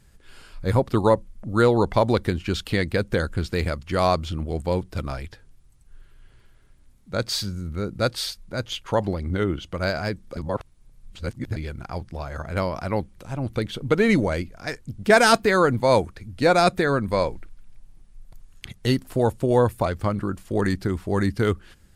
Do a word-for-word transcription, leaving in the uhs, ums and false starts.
I hope the ru- real Republicans just can't get there because they have jobs and will vote tonight. That's that's that's troubling news. But I, I that's an outlier. I don't I don't I don't think so. But anyway, I, get out there and vote. Get out there and vote. eight four four, five hundred, forty-two forty-two.